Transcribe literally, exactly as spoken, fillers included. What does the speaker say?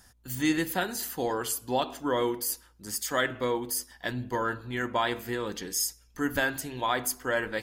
The defense force blocked roads, destroyed boats, and burned nearby villages, preventing widespread evacuation.